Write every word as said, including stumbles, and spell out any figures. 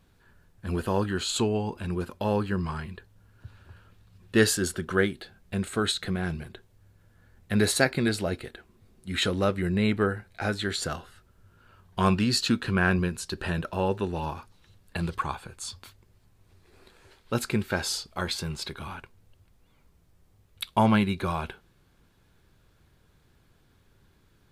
and with all your soul, and with all your mind. This is the great and first commandment. And the second is like it. You shall love your neighbor as yourself. On these two commandments depend all the law and the prophets. Let's confess our sins to God. Almighty God,